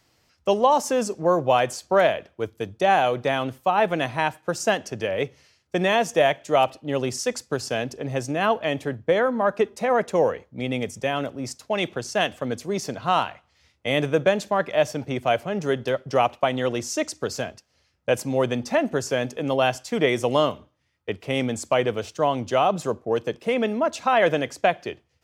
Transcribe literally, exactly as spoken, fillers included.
The losses were widespread, with the Dow down five point five percent today. The Nasdaq dropped nearly six percent and has now entered bear market territory, meaning it's down at least twenty percent from its recent high. And the benchmark S and P five hundred d- dropped by nearly six percent. That's more than ten percent in the last two days alone. It came in spite of a strong jobs report that came in much higher than expected.